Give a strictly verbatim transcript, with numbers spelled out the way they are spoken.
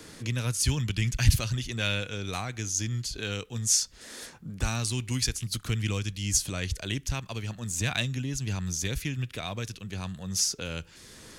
generationenbedingt einfach nicht in der äh, Lage sind, äh, uns da so durchsetzen zu können, wie Leute, die es vielleicht erlebt haben. Aber wir haben uns sehr eingelesen, wir haben sehr viel mitgearbeitet und wir haben uns äh,